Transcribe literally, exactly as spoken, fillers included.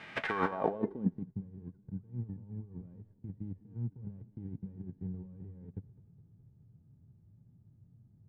for about one point six meters, and being a long wheelbase gives you seven point eight cubic meters in the load area to